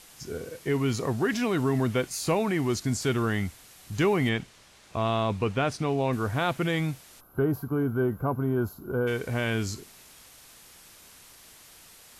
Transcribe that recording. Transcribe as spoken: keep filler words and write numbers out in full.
uh, it was originally rumored that Sony was considering doing it, uh, but that's no longer happening. Basically, the company is uh, has